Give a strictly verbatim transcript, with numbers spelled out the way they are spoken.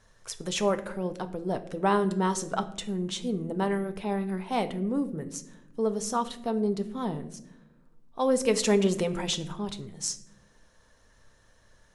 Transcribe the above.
with the short curled upper lip, the round massive upturned chin, the manner of carrying her head, her movements, full of a soft feminine defiance, always gave strangers the impression of haughtiness.